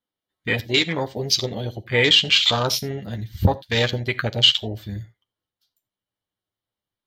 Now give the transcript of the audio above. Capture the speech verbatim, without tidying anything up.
Wir erleben auf unseren europäischen Straßen eine fortwährende Katastrophe.